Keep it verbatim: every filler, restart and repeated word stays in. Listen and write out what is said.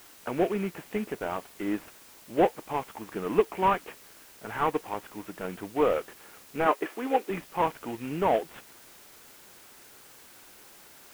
And what we need to think about is what the particle is going to look like and how the particles are going to work. Now, if we want these particles not